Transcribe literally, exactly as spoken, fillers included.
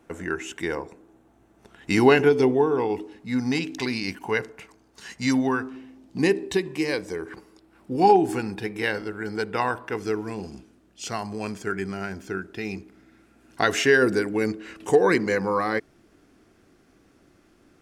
of your skill. You entered the world uniquely equipped. You were knit together, woven together in the dark of the room. Psalm one thirty-nine thirteen. I've shared that when Corey memorized